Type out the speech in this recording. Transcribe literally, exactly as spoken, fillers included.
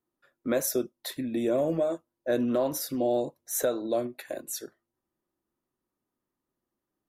mesothelioma, and non-small cell lung cancer.